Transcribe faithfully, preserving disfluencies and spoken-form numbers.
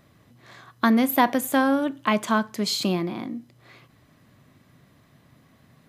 On this episode, I talked with Shannon.